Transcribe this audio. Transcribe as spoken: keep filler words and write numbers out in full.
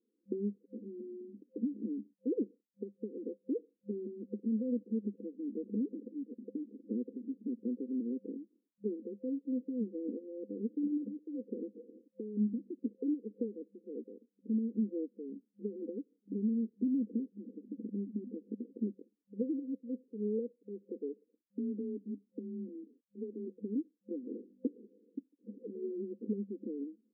Und ähm, Banken, oh, das war unterstützt. Ähm, es kann wohl tätig treffen, das ist nicht einfach das ist nicht einfach in Europa. So, das soll ich nicht sagen, aber da müssen wir mal zurückkommen. Ähm, das ist das immer Erzähler zu Hause. Tomatensoße. Warum das? Wenn man es immer kochen kann, dann kann man das nicht gut. Worüber hast du das zuletzt ausgedacht? Über die Bahn. Wer du kennst? Ja, Klassiker.